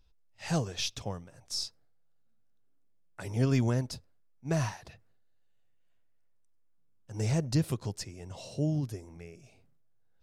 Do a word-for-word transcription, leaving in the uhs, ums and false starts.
hellish torments. I nearly went mad, and they had difficulty in holding me.